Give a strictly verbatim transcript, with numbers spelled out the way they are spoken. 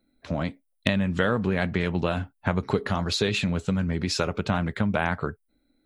point. And invariably, I'd be able to have a quick conversation with them and maybe set up a time to come back or